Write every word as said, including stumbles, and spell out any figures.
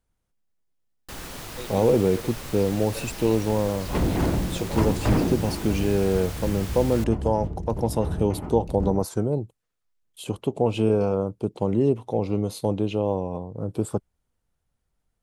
Ah ouais, bah écoute, euh, moi aussi je te rejoins sur tes activités parce que j'ai euh, quand même pas mal de temps à consacrer au sport pendant ma semaine. Surtout quand j'ai euh, un peu de temps libre, quand je me sens déjà un peu fatigué.